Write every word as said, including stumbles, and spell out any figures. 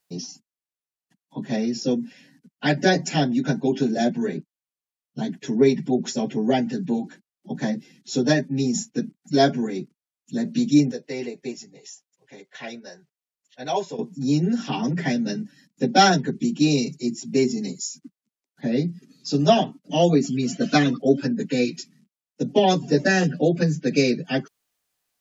Okay, so at that time you can go to the library, like to read books or to rent a book. Okay, so that means the library like begin the daily business. Okay, 开门. And also 银行开门, the bank begin its business. Okay, so not always means the bank open the gate. The, the bank opens the gate